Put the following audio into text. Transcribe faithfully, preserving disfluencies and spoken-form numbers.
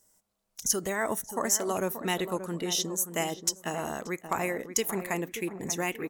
So there are, of course, a lot of medical conditions that uh, require different kind of treatments, right?